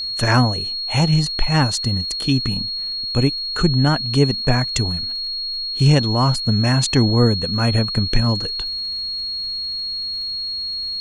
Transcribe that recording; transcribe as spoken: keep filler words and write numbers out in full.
Valley had his past in its keeping, but it could not give it back to him. He had lost the master word that might have compelled it.